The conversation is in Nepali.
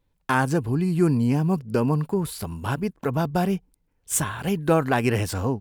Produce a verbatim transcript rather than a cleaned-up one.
आजभोलि यो नियामक दमनको सम्भावित प्रभावबारे साह्रै डर लागिरहेछ हौ।